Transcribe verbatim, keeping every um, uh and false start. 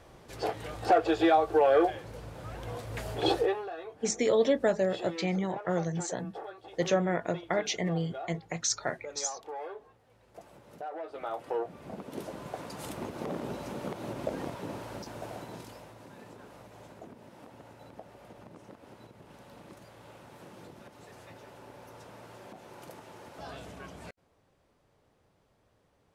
such as the Ark Royal. He's the older brother of Daniel Erlandsson, the drummer of Arch Enemy and X-Carcass. That was a mouthful.